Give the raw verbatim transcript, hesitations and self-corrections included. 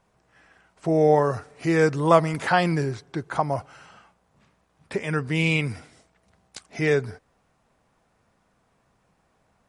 for His loving kindness to come uh, to intervene, His